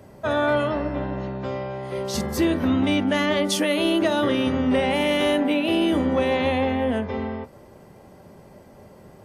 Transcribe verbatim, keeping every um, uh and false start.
She took the midnight train going anywhere.